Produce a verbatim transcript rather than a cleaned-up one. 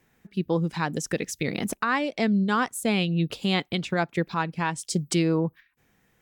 people who've had this good experience. I am not saying you can't interrupt your podcast to do